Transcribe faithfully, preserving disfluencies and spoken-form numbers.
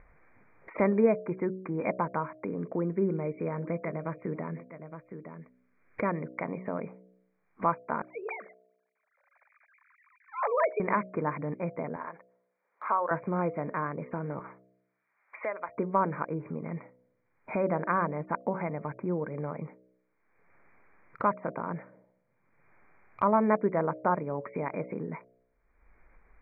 Sen liekki sykkii epätahtiin kuin viimeisiään vetelevä sydän. vetelevä sydän. Kännykkäni soi. Vastaan siihen. Haluaisin äkkilähdön etelään. Hauras naisen ääni sanoo. Selvästi vanha ihminen. Heidän äänensä ohenevat juuri noin. Katsotaan. Alan näpytellä tarjouksia esille.